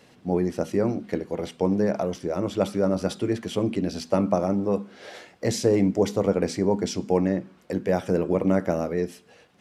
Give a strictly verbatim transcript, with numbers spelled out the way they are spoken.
movilización que le corresponde a los ciudadanos y las ciudadanas de Asturias, que son quienes están pagando ese impuesto regresivo que supone el peaje del Güerna cada vez